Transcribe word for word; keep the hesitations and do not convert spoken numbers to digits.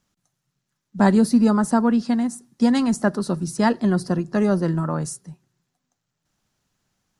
Varios idiomas aborígenes tienen estatus oficial en los Territorios del Noroeste.